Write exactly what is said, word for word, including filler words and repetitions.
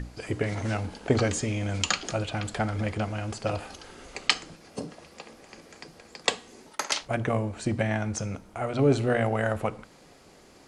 aping, you know, things I'd seen, and other times kind of making up my own stuff. I'd go see bands, and I was always very aware of what